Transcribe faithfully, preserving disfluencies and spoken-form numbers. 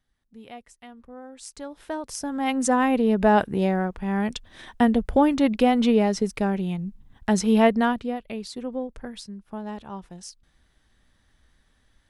The ex-emperor still felt some anxiety about the heir apparent, and appointed Genji as his guardian, as he had not yet a suitable person for that office.